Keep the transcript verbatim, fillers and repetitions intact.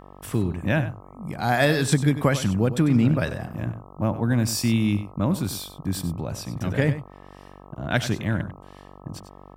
food. Yeah. I, it's a good question. What do we mean by that? Yeah. Well, we're going to see Moses do some blessing today. Okay. Uh, actually, Aaron.